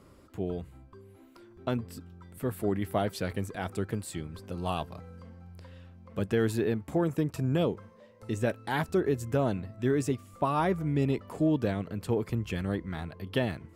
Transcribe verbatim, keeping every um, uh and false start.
pool and for forty-five seconds after it consumes the lava. But there's an important thing to note, is that after it's done, there is a five minute cooldown until it can generate mana again.